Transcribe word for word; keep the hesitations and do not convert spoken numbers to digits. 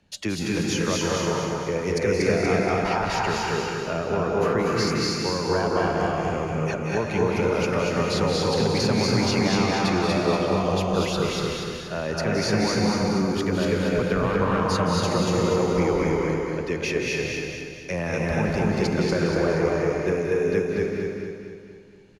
student that struggles. Yeah, it's going to be a, a pastor uh, or a priest or a rabbi uh, working with a struggling soul. It's going to be someone reaching out to a homeless person. Uh, it's going to be someone who's going to put their arm around someone struggling with opioid addiction and pointing just a better way. The, the, the, the,